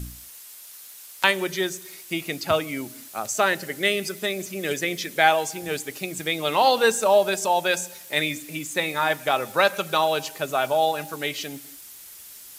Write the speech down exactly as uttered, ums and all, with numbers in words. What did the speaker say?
languages. He can tell you uh, scientific names of things. He knows ancient battles. He knows the kings of England. All this, all this, all this. And he's, he's saying, I've got a breadth of knowledge because I have all information.